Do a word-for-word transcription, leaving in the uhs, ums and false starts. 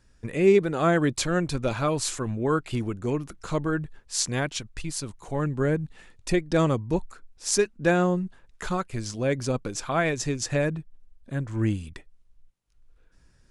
When Abe and I returned to the house from work, he would go to the cupboard, snatch a piece of cornbread, take down a book, sit down, cock his legs up as high as his head, and read.